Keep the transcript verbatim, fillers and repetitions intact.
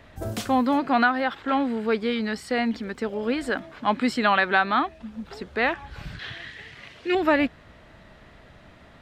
Pendant qu'en arrière-plan vous voyez une scène qui me terrorise, en plus il enlève la main, super. Nous on va aller